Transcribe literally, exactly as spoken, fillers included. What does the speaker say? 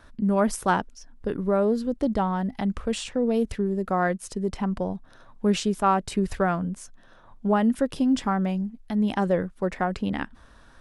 nor slept, but rose with the dawn and pushed her way through the guards to the temple, where she saw two thrones, one for King Charming and the other for Troutina.